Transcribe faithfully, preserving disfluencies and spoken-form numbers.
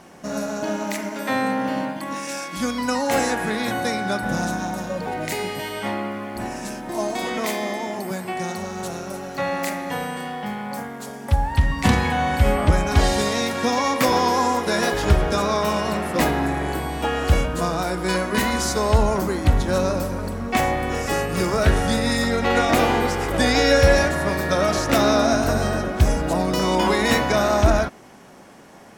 You know everything about me. Oh, knowing God. When I think of all that you've done for me, my very soul rejoices. You are He who knows the end from the start.